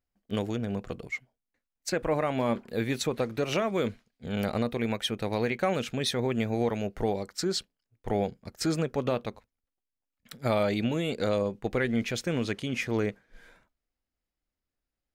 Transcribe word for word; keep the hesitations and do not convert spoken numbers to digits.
новини ми продовжимо. Це програма «Відсоток держави». Анатолій Максют та Валерій Калниш. Ми сьогодні говоримо про акциз, про акцизний податок. І ми попередню частину закінчили